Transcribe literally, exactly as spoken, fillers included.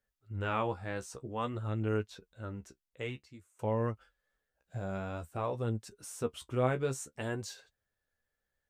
now has one hundred eighty-four thousand uh, subscribers, and